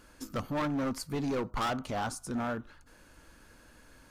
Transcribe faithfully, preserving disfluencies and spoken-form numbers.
the Horn Notes video podcasts and our